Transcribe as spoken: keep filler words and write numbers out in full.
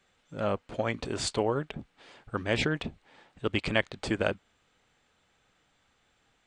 uh, point is stored or measured, it'll be connected to that